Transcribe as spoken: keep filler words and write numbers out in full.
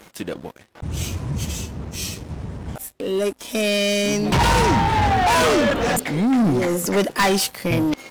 to that boy. Licking. Mm. Yes, with ice cream.